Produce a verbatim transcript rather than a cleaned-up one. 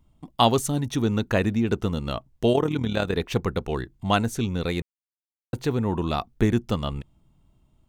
അവസാനിച്ചുവെന്ന് കരുതിയിടത്തുനിന്ന് പോറലുമില്ലാതെ രക്ഷപ്പെട്ടപ്പോൾ മനസ്സിൽ നിറയെ പടച്ചവനോടുള്ള പെരുത്ത നന്ദി